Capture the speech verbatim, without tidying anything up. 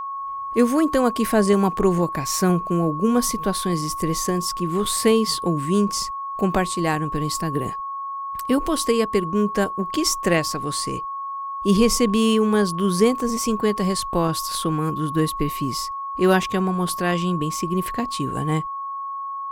Eu vou então aqui fazer uma provocação com algumas situações estressantes que vocês, ouvintes, compartilharam pelo Instagram. Eu postei a pergunta "O que estressa você?" e recebi umas duzentas e cinquenta respostas somando os dois perfis. Eu acho que é uma amostragem bem significativa, né?